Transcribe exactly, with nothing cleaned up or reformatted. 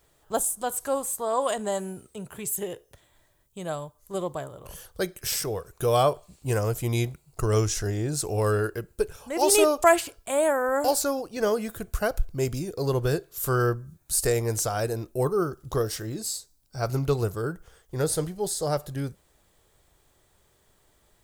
Let's let's go slow and then increase it, you know, little by little. Like, sure, go out, you know, if you need groceries or but maybe also, you need fresh air. Also, you know, you could prep maybe a little bit for staying inside and order groceries, have them delivered. You know, some people still have to do